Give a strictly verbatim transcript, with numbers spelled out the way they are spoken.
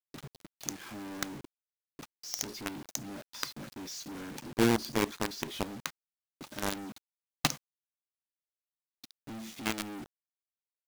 we have city maps, that is where the builds of the full section, and if you